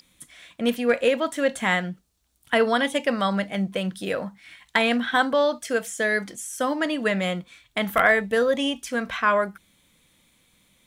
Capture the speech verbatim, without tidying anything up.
And if you were able to attend, I want to take a moment and thank you. I am humbled to have served so many women and for our ability to empower